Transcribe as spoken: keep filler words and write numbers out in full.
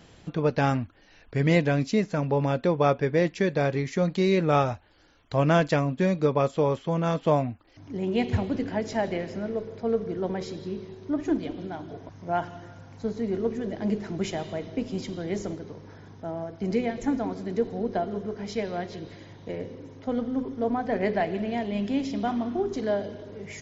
Tubatang, Peme Rangshi Sangboma Toba Pepe Cheda Rikshon Kiyila, Tona Jangzun Goba So Sona Song. Lenge Tangbuti Karcha there's no Tolobi Lomashiki, Lopchun the Yakunago, Ra, so you Lopchun the Angi Tambusha by big kitchen for Resumgo. Dindia, sometimes the Dukuta, Lukasha Raji, Tolub Lomada Reda, Inea Lenge, Shimba Manguchila.